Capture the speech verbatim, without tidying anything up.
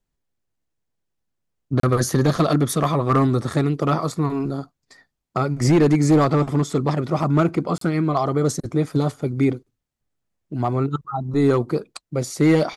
ده بس اللي دخل قلبي بصراحه الغرام ده. تخيل انت رايح اصلا آه، جزيره، دي جزيره يعتبر في نص البحر، بتروحها بمركب اصلا يا اما العربيه، بس تلف لفه كبيره ومعمول لها معديه وكده. بس هي